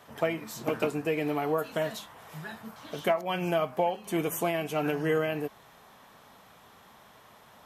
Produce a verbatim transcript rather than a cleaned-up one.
tight so it doesn't dig into my workbench. I've got one uh, bolt through the flange on the rear end.